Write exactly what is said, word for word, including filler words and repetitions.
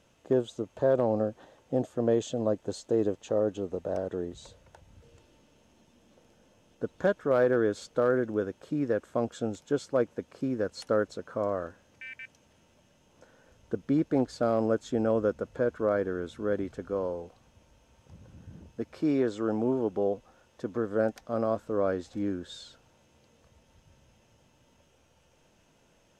gives the pet owner information like the state of charge of the batteries. The Pet Rider is started with a key that functions just like the key that starts a car. The beeping sound lets you know that the Pet Rider is ready to go. The key is removable to prevent unauthorized use.